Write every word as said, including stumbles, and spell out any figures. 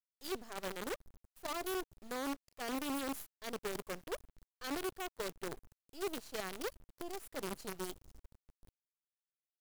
ఈ భావనను foreign loan convenience అని పేర్కొంటూ అమెరికా కోర్టు ఈ విషయాన్ని తిరస్కరించింది.